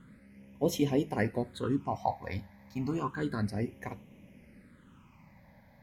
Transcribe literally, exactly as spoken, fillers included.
嗰次喺大角咀博學里見到有雞蛋仔夾